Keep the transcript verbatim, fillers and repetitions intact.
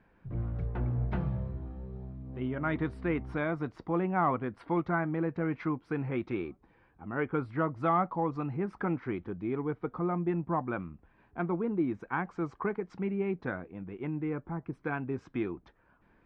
The United States says it's pulling out its full-time military troops in Haiti. America's drug czar calls on his country to deal with the Colombian problem, and the Windies acts as cricket's mediator in the India-Pakistan dispute.